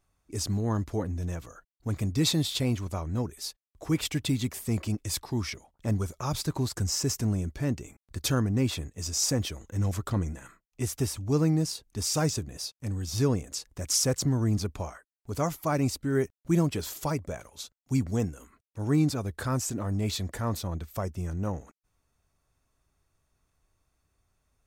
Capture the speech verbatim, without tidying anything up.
is more important than ever. When conditions change without notice, quick strategic thinking is crucial, and with obstacles consistently impending, determination is essential in overcoming them. It's this willingness, decisiveness, and resilience that sets Marines apart. With our fighting spirit, we don't just fight battles, we win them. Marines are the constant our nation counts on to fight the unknown.